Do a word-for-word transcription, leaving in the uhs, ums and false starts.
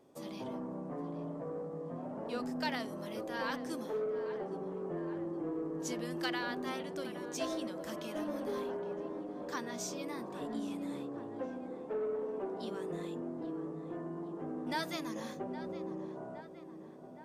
される。欲から生まれた悪魔。自分から与えるという慈悲のかけらもない。悲しいなんて言えない。言わない。なぜなら